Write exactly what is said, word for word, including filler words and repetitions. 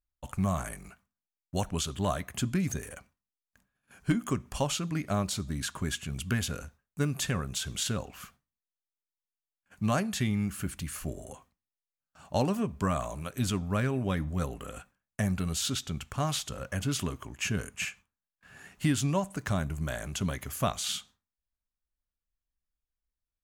Block nine. What was it like to be there? Who could possibly answer these questions better than Terence himself? nineteen fifty-four. Oliver Brown is a railway welder and an assistant pastor at his local church. He is not the kind of man to make a fuss.